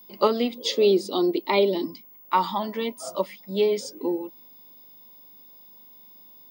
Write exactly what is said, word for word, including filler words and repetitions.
The olive trees on the island are hundreds of years old.